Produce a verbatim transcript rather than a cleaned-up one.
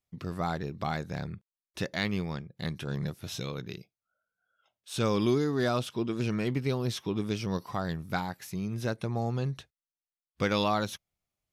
provided by them to anyone entering the facility. So Louis Riel School Division may be the only school division requiring vaccines at the moment, but a lot of